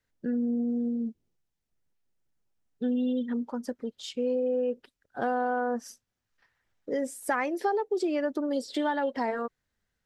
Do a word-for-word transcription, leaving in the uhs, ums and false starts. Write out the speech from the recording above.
हम्म, हम्म, हम कौन सा पूछे? साइंस वाला पूछे, ये तो तुम हिस्ट्री वाला उठाए हो।